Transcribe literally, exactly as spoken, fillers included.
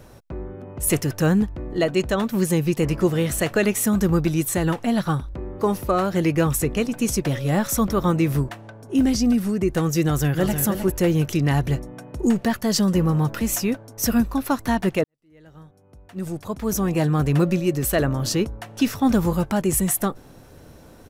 Cet automne, La Détente vous invite à découvrir sa collection de mobilier de salon Elran. Confort, élégance et qualité supérieure sont au rendez-vous. Imaginez-vous détendu dans un relaxant fauteuil inclinable ou partageant des moments précieux sur un confortable canapé Elran. Nous vous proposons également des mobiliers de salle à manger qui feront de vos repas des instants